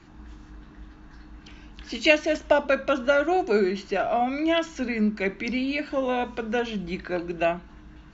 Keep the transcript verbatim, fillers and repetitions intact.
Сейчас я с папой поздороваюсь, а у меня с рынка переехала, подожди когда.